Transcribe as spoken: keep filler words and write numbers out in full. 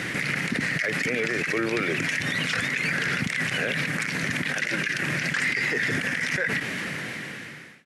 I think it is bulbul. Huh?